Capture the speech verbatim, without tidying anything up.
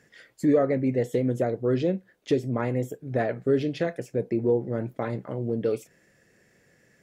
So they are going to be the same exact version, just minus that version check, so that they will run fine on Windows.